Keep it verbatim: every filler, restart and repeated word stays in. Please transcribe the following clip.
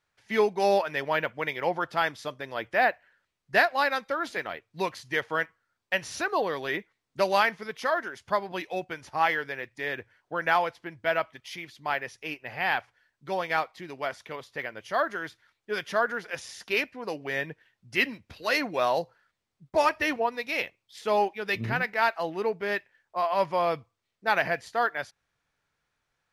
field goal and they wind up winning in overtime, something like that, that line on Thursday night looks different. And similarly, the line for the Chargers probably opens higher than it did, where now it's been bet up to Chiefs minus eight and a half going out to the West Coast to take on the Chargers. You know, the Chargers escaped with a win, didn't play well, but they won the game. So, you know, they mm-hmm. kind of got a little bit uh, of a, not a head start necessarily,